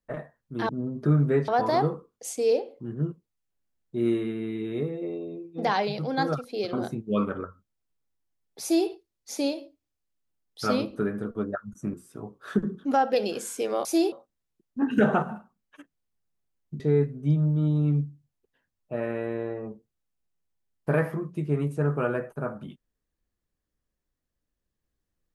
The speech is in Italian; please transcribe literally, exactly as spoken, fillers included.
Eh, mi- mm, tu invece Avatar? modo. Sì. Mhm. E Dai, un altro film. Alice in Wonderland. Sì, sì, La butto sì, dentro così, benissimo. va benissimo. Sì, Cioè, dimmi eh, tre frutti che iniziano con la lettera B.